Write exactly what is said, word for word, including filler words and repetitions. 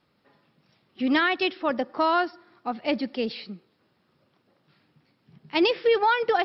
united for the cause of education. And if we want to